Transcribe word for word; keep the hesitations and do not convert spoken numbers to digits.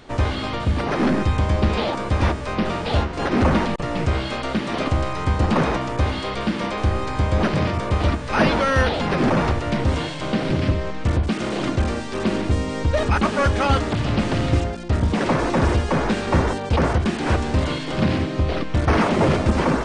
Uppercut!